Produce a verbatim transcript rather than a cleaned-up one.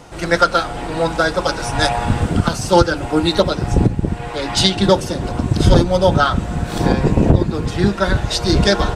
決め方の問題とかですね、発送電の分離とかですね、地域独占とかそういうものが、えー、どんどん自由化していけば